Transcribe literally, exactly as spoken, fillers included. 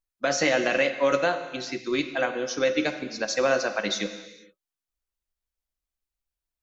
Va ser el darrer orde instituït a la Unió Soviètica fins la seva desaparició.